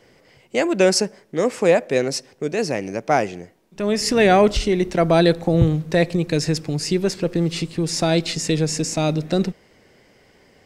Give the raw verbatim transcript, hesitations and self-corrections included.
E a mudança não foi apenas no design da página. Então esse layout ele trabalha com técnicas responsivas para permitir que o site seja acessado tanto